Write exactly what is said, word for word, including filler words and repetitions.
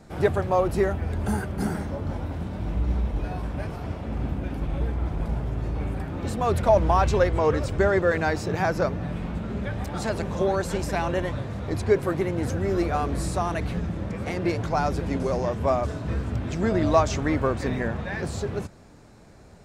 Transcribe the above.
Different modes here. This mode's called modulate mode. It's very, very nice. It has a, this has a chorusy sound in it. It's good for getting these really um, sonic ambient clouds, if you will, of uh, really lush reverbs in here. Let's, let's